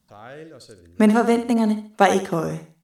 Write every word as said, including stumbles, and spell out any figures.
Men forventningerne var ikke høje.